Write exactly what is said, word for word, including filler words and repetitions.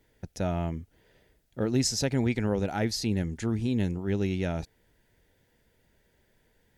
But, um, or at least the second week in a row that I've seen him, Drew Heenan really uh,